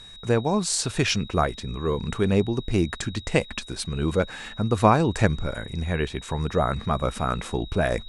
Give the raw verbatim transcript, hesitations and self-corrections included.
There was sufficient light in the room to enable the pig to detect this manoeuvre, and the vile temper inherited from the drowned mother found full play.